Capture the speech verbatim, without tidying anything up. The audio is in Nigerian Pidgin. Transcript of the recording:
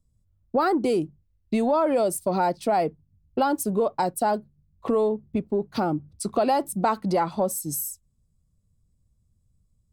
One day, the warriors for her tribe planned to go attack Crow people camp to collect back their horses.